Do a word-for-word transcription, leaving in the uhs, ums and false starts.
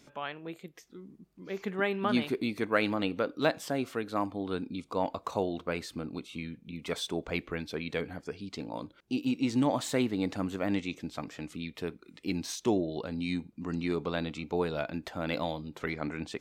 Fine, we could, it could rain money. You could, you could rain money, but let's say, for example, that you've got a cold basement which you, you just store paper in so you don't have the heating on. It, it is not a saving in terms of energy consumption for you to install a new renewable energy boiler and turn it on three hundred sixty